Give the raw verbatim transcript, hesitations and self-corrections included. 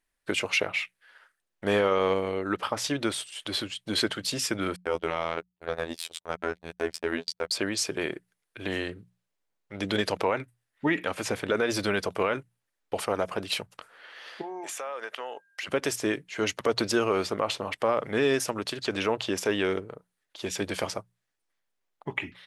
que tu recherches. Mais euh, le principe de, ce- de, ce- de cet outil, c'est de faire de la, de l'analyse sur ce qu'on appelle des time series. Time series, c'est les, les, des données temporelles. Et Oui. en fait, ça fait de l'analyse des données temporelles pour faire de la prédiction. Et Oh. ça, honnêtement, je vais pas tester. Tu vois, je peux pas te dire euh, ça marche, ça marche pas. Mais semble-t-il qu'il y a des gens qui essayent, euh, qui essayent de faire ça. Ok.